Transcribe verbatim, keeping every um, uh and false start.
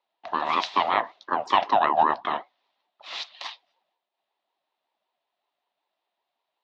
Arrastana, kontzertu bat duata.